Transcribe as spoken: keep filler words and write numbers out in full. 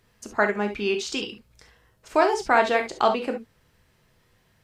as a part of my PhD. For this project, I'll be